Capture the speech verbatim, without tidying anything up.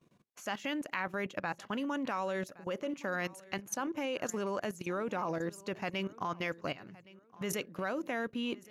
Sessions average about twenty-one dollars with insurance, and some pay as little as zero dollars depending on their plan. Visit grow therapy